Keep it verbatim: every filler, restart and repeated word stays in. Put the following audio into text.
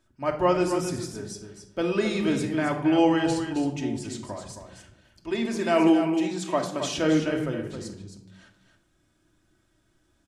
My brothers and sisters, believers in our glorious Lord Jesus Christ, believers in our Lord Jesus Christ must show no favoritism.